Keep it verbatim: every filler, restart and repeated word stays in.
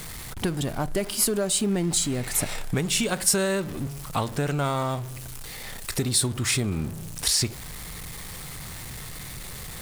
Dobře, a jaký jsou další menší akce? Menší akce, Alterna, který jsou tuším tři